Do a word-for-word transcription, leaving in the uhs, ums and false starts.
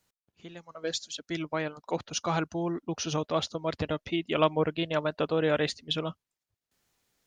Hiljem on Vestus ja Bill vaielnud kohtus kahel puhul luksusauto Aston Martin Rapide ja Lamborghini Aventadori arestimise üle.